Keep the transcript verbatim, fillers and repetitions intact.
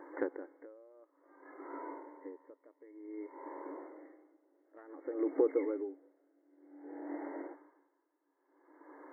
Dadah besok kabeh ra ono sing luput kok kowe.